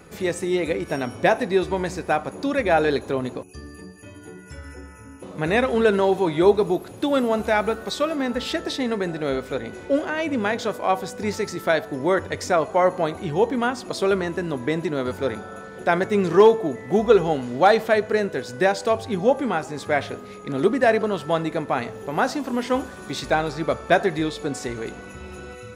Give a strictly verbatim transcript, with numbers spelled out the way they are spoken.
Fiesta llega y tan aberto Deus bom está para tu regalo electrónico. Maneira un Lenovo Yoga Book two in one tablet para solamente setecientos noventa y nueve florin. Un I D Microsoft Office trescientos sesenta y cinco com Word, Excel, PowerPoint y hopi más para solamente noventa y nueve florin. Também tem Roku, Google Home, Wi-Fi printers, desktops e hopi mais em special. E não olvidar para nos bons de campanha. Para mais informação, visita-nos em better deals ponto c a.